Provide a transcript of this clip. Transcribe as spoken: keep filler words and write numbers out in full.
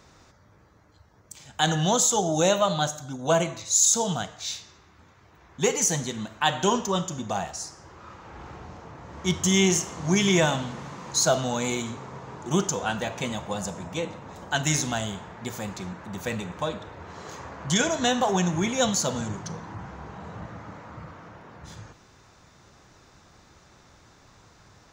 And more so, whoever must be worried so much. Ladies and gentlemen, I don't want to be biased. It is William Samoei Ruto and their Kenya Kwanza Brigade. And this is my defending, defending point. Do you remember when William Samoei Ruto